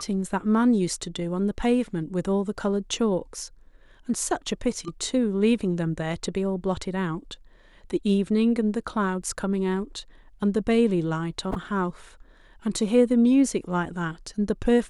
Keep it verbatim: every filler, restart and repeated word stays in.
markings that man used to do on the pavement with all the coloured chalks. And such a pity, too, leaving them there to be all blotted out. The evening and the clouds coming out, and the Bailey light on Howth, and to hear the music like that, and the perfume